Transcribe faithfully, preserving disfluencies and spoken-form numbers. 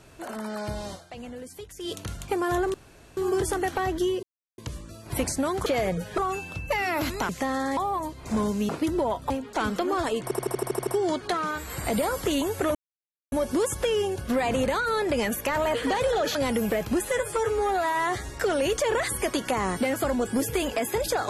Pengen nulis fiksi, eh malah lembur sampai pagi. Fix nongkrong, eh tante oh mau mimpi bohong, tante malah ikut-ikutan. Adulting perlu mood boosting. Ready it on dengan Scarlett Body Lotion mengandung bread booster formula kulit cerah seketika dan for mood boosting essential